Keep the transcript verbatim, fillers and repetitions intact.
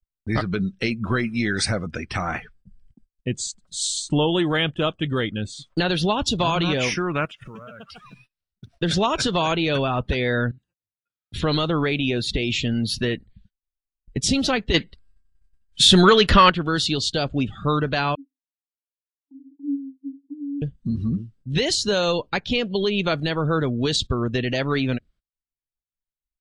These have been eight great years, haven't they, Ty? It's slowly ramped up to greatness. Now, there's lots of audio. I'm not sure that's correct. There's lots of audio out there from other radio stations that it seems like that some really controversial stuff we've heard about. Mm-hmm. This, though, I can't believe I've never heard a whisper that it ever even